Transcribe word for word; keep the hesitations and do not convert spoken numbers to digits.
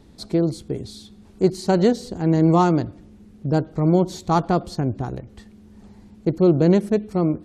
skill space. It suggests an environment that promotes startups and talent. It will benefit from